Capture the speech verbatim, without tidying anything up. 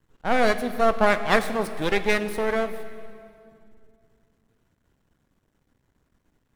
Oh, that team fell apart. Arsenal's good again, sort of.